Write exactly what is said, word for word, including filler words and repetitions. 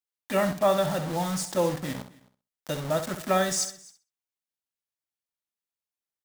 Grandfather had once told him that butterflies